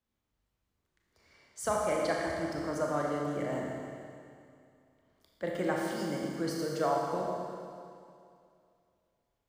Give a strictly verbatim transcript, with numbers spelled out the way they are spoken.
So che hai già capito cosa voglio dire, perché la fine di questo gioco